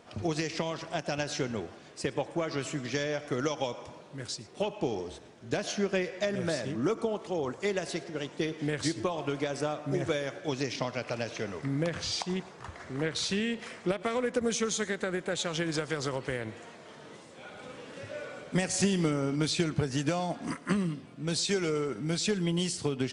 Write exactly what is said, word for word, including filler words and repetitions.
aux échanges internationaux. C'est pourquoi je suggère que l'Europe propose d'assurer elle-même le contrôle et la sécurité Merci. du port de Gaza Merci. ouvert aux échanges internationaux. Merci. Merci. La parole est à Monsieur le secrétaire d'État chargé des Affaires européennes. Merci, Monsieur le Président. Monsieur le, Monsieur le ministre de